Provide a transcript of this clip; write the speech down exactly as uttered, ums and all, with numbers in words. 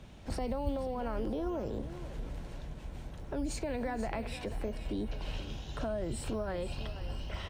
because I don't know what I'm doing. I'm just gonna grab the extra fifty, cause like